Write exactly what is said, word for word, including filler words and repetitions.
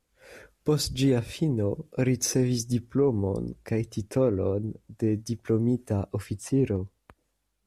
Post ĝia fino ricevis diplomon kaj titolon de diplomita oficiro.